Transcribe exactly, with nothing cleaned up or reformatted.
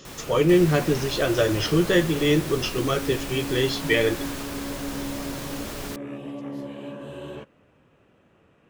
Freundin hatte sich an seine Schulter gelehnt und schlummerte friedlich, während